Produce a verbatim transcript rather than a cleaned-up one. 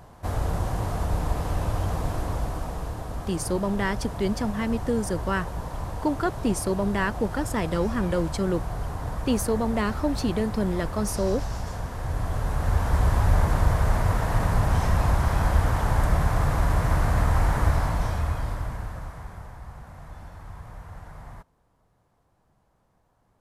Tỷ số bóng đá trực tuyến trong hai mươi tư giờ qua. Cung cấp tỷ số bóng đá của các giải đấu hàng đầu châu lục. Tỷ số bóng đá không chỉ đơn thuần là con số.